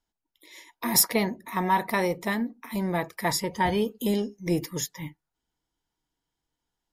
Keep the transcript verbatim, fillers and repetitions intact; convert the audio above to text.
Azken hamarkadetan hainbat kazetari hil dituzte.